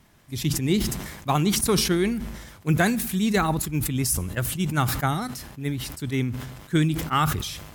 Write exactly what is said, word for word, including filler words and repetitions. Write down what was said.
Geschichte nicht, war nicht so schön. Und dann flieht er aber zu den Philistern. Er flieht nach Gath, nämlich zu dem König Achish.